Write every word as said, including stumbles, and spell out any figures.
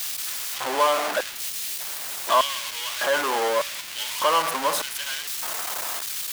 هو اه هو حلو. مؤخرا في مصر